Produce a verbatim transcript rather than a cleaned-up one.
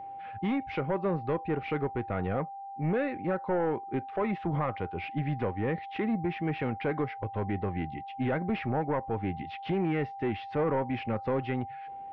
I przechodząc do pierwszego pytania, my jako twoi słuchacze też i widzowie chcielibyśmy się czegoś o tobie dowiedzieć. I jakbyś mogła powiedzieć, kim jesteś, co robisz na co dzień,